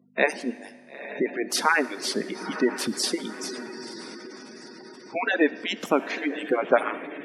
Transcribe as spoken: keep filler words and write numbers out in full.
Atten er betegnelse, en identitet. Hun er den bitre kyniker, der